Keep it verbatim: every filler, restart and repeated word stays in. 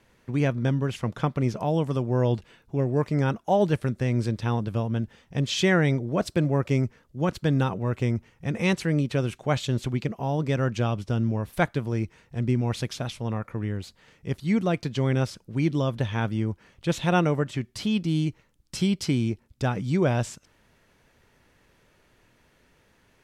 We have members from companies all over the world who are working on all different things in talent development and sharing what's been working, what's been not working, and answering each other's questions so we can all get our jobs done more effectively and be more successful in our careers. If you'd like to join us, we'd love to have you. Just head on over to t d t t dot u s